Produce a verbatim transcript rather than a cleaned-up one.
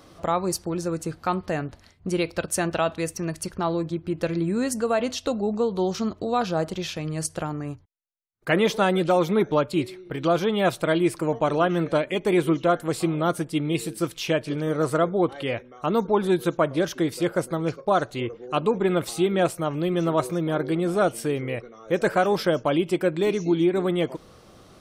право использовать их контент. Директор Центра ответственных технологий Питер Льюис говорит, что Google должен уважать решение страны. Конечно, они должны платить. Предложение австралийского парламента – это результат восемнадцати месяцев тщательной разработки. Оно пользуется поддержкой всех основных партий, одобрено всеми основными новостными организациями. Это хорошая политика для регулирования